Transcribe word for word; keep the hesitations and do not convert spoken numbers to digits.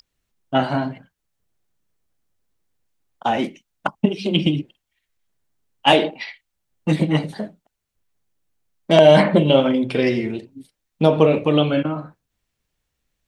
Ajá. Ay. Ay. Ah, no, increíble. No, por, por lo menos.